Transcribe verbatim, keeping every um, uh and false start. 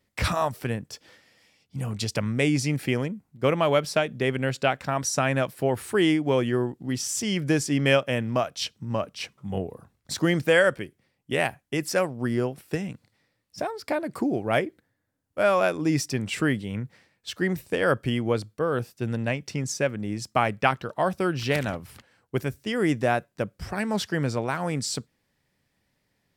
confident, you know, just amazing feeling. Go to my website, david nurse dot com, sign up for free. Well, you'll receive this email and much, much more. Scream therapy. Yeah, it's a real thing. Sounds kind of cool, right? Well, at least intriguing. Scream therapy was birthed in the nineteen seventies by Doctor Arthur Janov with a theory that the primal scream is allowing